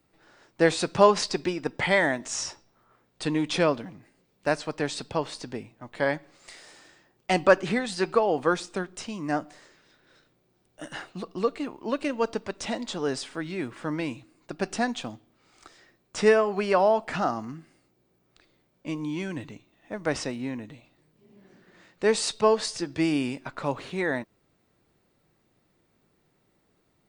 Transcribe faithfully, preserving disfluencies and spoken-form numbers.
They're supposed to be the parents to new children. That's what they're supposed to be, okay? And but here's the goal, verse thirteen. Now, look at look at what the potential is for you, for me. The potential. Till we all come in unity. Everybody say unity. There's supposed to be a coherent